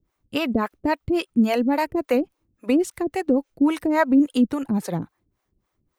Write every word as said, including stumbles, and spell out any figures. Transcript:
ᱮ doctor ᱴᱷᱮᱫ ᱧᱮᱞ ᱵᱟᱲᱟ ᱠᱟᱛᱮ ᱵᱮᱥ ᱠᱟᱛᱮ ᱫᱚ ᱠᱩᱞ ᱠᱟᱭᱟᱵᱤᱱ ᱤᱛᱩᱱ ᱟᱥᱲᱟ ᱾